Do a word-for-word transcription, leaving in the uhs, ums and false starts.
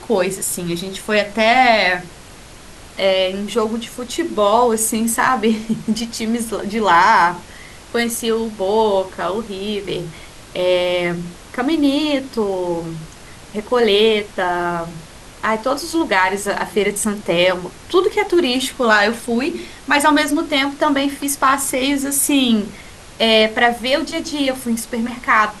coisa, assim. A gente foi até é, em jogo de futebol, assim, sabe? De times de lá. Conheci o Boca, o River, é, Caminito, Recoleta, ai, todos os lugares, a a Feira de Sant'Elmo, tudo que é turístico lá eu fui, mas ao mesmo tempo também fiz passeios assim, para ver o dia a dia. Eu fui em supermercado